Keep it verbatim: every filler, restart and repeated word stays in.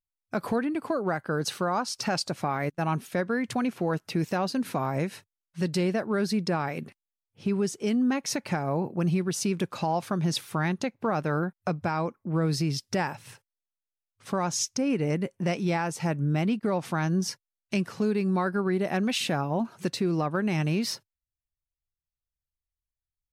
According to court records, Frost testified that on February twenty-fourth, two thousand five, the day that Rosie died, he was in Mexico when he received a call from his frantic brother about Rosie's death. Frost stated that Yaz had many girlfriends, including Margarita and Michelle, the two lover nannies.